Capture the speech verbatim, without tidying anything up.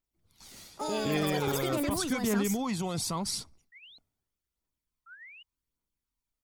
Et, Et euh, parce que, bien, parce que bien les mots, ils ont un sens.